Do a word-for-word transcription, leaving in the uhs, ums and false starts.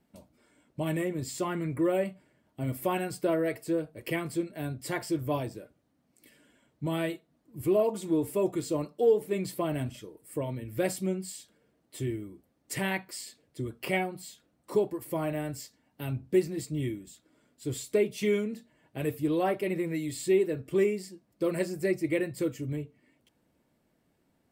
My name is Simon Gray. I'm a finance director, accountant and tax advisor. My vlogs will focus on all things financial, from investments to tax to accounts, corporate finance and business news. So stay tuned, and if you like anything that you see, then please don't hesitate to get in touch with me.